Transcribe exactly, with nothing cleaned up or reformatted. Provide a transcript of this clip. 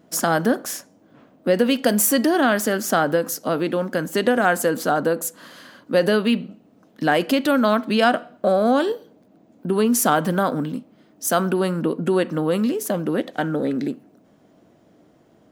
sadhaks. Whether we consider ourselves sadhaks or we don't consider ourselves sadhaks, whether we like it or not, we are all doing sadhana only. Some doing do, do it knowingly, some do it unknowingly.